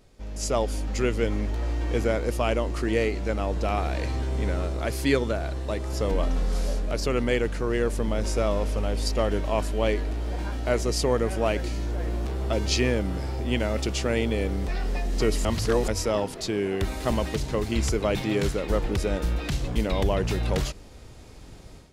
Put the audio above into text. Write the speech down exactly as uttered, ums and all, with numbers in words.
Self-driven is that if I don't create, then I'll die. You know, I feel that. Like, so uh, I sort of made a career for myself, and I've started Off-White as a sort of like a gym, you know, to train in, to force myself to come up with cohesive ideas that represent, you know, a larger culture.